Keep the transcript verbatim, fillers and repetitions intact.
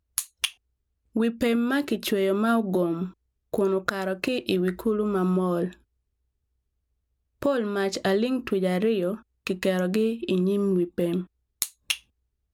Wi pem ma kicweyo ma ogom kun okato ki i wi kulu ma mol. Pol mac aling twic aryo kiketogi i nyim wi pem.